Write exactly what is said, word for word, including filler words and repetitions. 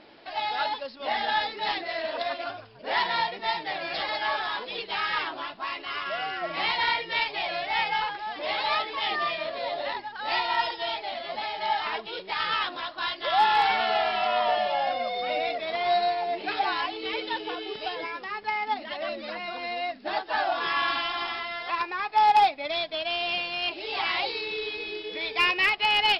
Madere,